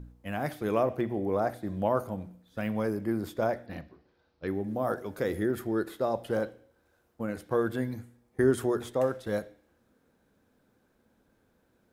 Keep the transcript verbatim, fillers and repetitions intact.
And actually, a lot of people will actually mark them same way they do the stack tamper. They will mark, okay, here's where it stops at when it's purging. Here's where it starts at